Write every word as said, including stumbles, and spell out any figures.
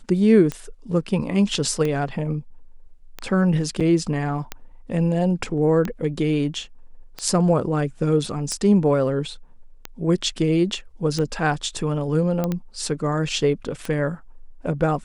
The youth, looking anxiously at him, turned his gaze now and then toward a gauge, somewhat like those on steam boilers, which gauge was attached to an aluminum, cigar-shaped affair about